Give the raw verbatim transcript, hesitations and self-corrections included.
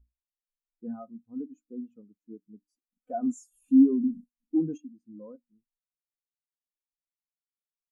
Wir haben tolle Gespräche schon geführt mit ganz vielen unterschiedlichen Leuten.